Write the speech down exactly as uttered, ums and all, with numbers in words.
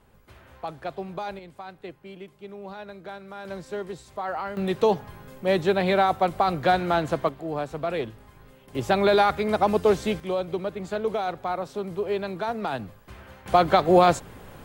Pagkatumba ni Infante, pilit kinuha ng gunman ng service firearm nito. Medyo nahirapan pa ang gunman sa pagkuha sa baril. Isang lalaking nakamotorsiklo ang dumating sa lugar para sunduin ang gunman. Pagkakuha